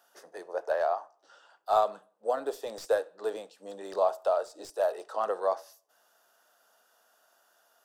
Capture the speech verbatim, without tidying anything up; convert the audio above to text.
different people that they are. Um, one of the things that living in community life does is that it kind of rough